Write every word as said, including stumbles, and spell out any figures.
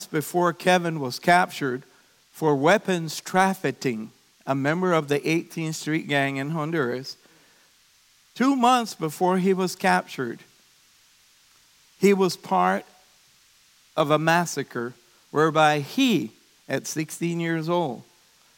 before Kevin was captured for weapons trafficking, a member of the eighteenth Street Gang in Honduras. Two months before he was captured, he was part of a massacre whereby he, at sixteen years old,